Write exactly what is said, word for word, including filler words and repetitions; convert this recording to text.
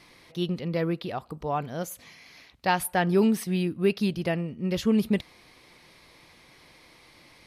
Gegend, in der Ricky auch geboren ist, dass dann Jungs wie Ricky, die dann in der Schule nicht mit